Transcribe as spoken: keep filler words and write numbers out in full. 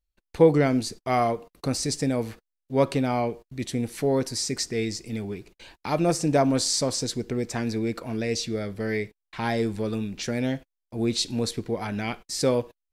programs are consisting of working out between four to six days in a week. I've not seen that much success with three times a week unless you are a very high volume trainer, which most people are not. So